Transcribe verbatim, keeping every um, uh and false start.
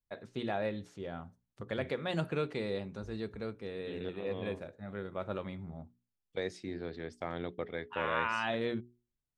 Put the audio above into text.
Eh, Filadelfia, porque es la que menos creo que es, entonces yo creo que debe ser No, esa, siempre me pasa lo mismo. pues sí, socio, estaba en lo correcto, era ese. Ay,